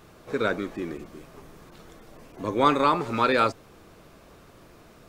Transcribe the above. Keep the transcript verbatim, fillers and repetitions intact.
फिर राजनीति नहीं हुई। भगवान राम हमारे आस